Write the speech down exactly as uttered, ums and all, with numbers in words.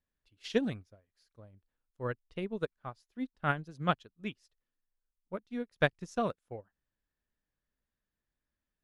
Fifty shillings, I exclaimed, for a table that costs three times as much at least. What do you expect to sell it for?